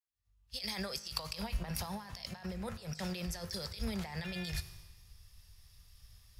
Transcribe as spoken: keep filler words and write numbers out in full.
Hiện Hà Nội chỉ có kế hoạch bắn pháo hoa tại ba mươi mốt điểm trong đêm giao thừa Tết Nguyên đán năm hai nghìn